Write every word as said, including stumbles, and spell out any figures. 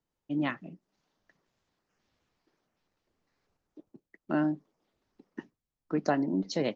nghe nhạc ấy. Vâng. Cuối tuần những chơi